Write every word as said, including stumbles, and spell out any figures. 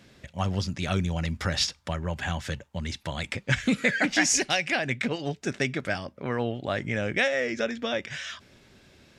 I wasn't the only one impressed by Rob Halford on his bike, which is kind of cool to think about. We're all like, you know, hey, he's on his bike.